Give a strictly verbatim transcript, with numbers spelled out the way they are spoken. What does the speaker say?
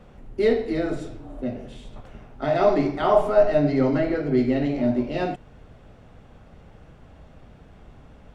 It is finished. I am the Alpha and the Omega, the beginning and the end.